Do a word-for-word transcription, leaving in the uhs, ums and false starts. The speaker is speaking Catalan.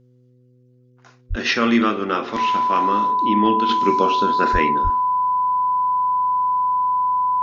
Això li va donar força fama i moltes propostes de feina.